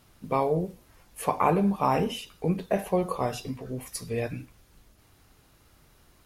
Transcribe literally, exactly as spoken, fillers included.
Bau vor allem reich und erfolgreich im Beruf zu werden.